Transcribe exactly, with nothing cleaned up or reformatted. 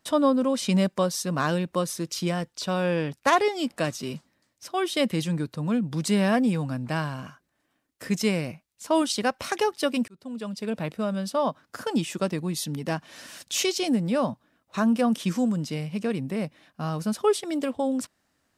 천 원으로 시내버스, 마을버스, 지하철, 따릉이까지 서울시의 대중교통을 무제한 이용한다. 그제 서울시가 파격적인 교통정책을 발표하면서 큰 이슈가 되고 있습니다. 취지는요. 환경 기후 문제 해결인데 아, 우선 서울 시민들 호응